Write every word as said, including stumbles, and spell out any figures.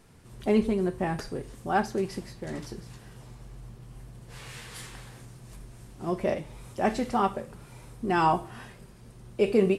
Anything in the past week, last week's experiences. Okay, that's your topic. Now, it can be